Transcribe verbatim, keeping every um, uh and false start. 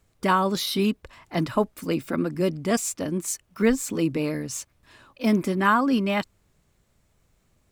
Dall sheep, and hopefully from a good distance, grizzly bears. In Denali National